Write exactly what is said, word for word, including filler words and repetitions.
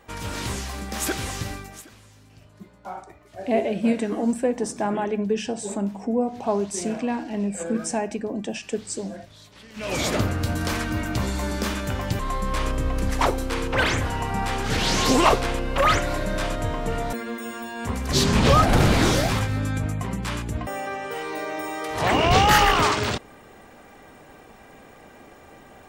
Er erhielt im Umfeld des damaligen Bischofs von Chur, Paul Ziegler, eine frühzeitige Unterstützung.